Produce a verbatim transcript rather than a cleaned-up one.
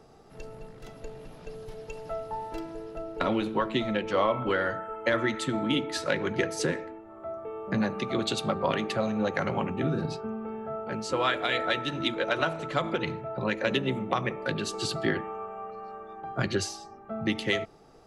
I was working in a job where every two weeks I would get sick. And I think it was just my body telling me, like, I don't want to do this. And so I, I, I didn't even, I left the company. Like, I didn't even bum it. I just disappeared. I just became